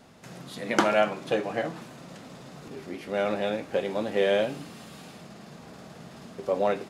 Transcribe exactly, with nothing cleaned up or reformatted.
Sit him right out on the table here. Just reach around and pet him on the head. If I wanted to